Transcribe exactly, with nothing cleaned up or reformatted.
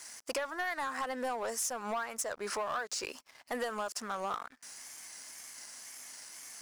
The governor now had a meal with some wines up before Archie, and then left him alone.